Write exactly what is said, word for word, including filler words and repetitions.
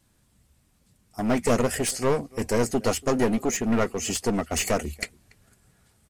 Hamaika erregistro eta ez dut aspaldian ikusi honelako sistema kaxkarrik.